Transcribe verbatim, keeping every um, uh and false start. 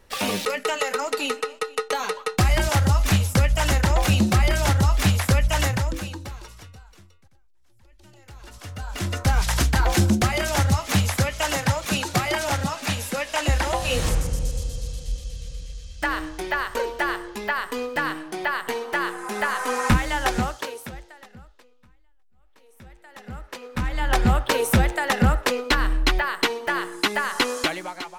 Suéltale Rocky, ta, báilalo Rocky, suéltale Rocky, báilalo Rocky, suéltale Rocky, ta, ta, ta, báilalo Rocky, suéltale Rocky, báilalo Rocky, suéltale Rocky, ta, ta, ta, ta, ta, ta, ta, ta, báilalo Rocky, suéltale Rocky, suéltale Rocky, báilalo Rocky, suéltale Rocky, ta, ta, ta, ta.